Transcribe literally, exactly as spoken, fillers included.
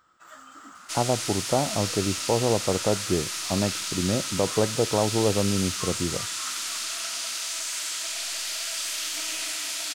Ha d'aportar el que disposa l'apartat G, annex primer, del plec de clàusules administratives.